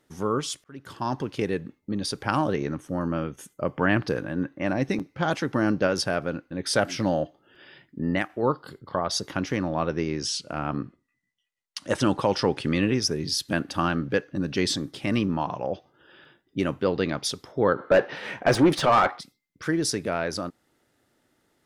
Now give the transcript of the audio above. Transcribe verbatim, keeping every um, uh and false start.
diverse, pretty complicated municipality in the form of, of Brampton. And, and I think Patrick Brown does have an, an exceptional network across the country in a lot of these um, ethnocultural communities that he's spent time a bit in the Jason Kenney model, you know, building up support. But as we've talked previously, guys, on